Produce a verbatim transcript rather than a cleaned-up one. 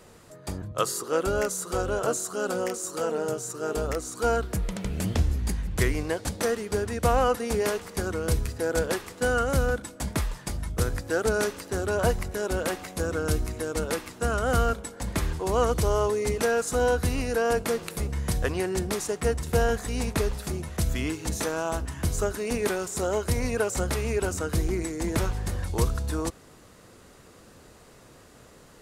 أصغر أصغر أصغر أصغر أصغر أصغر كي نقترب ببعض أكثر أكثر أكثر أكثر أكثر أكثر أكثر أكثر أكثر وطاولة صغيرة تكفي أن يلمس كتف أخي كتفي فيه ساعة صغيرة صغيرة صغيرة صغيرة وقت